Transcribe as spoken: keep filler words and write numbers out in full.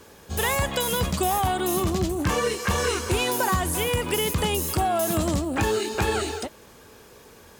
Preto no couro, ui, ui. E o Brasil grita em coro.